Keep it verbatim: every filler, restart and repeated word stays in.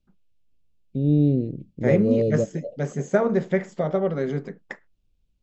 امم ده فاهمني؟ ده بس بس الساوند افكتس تعتبر دايجيتك.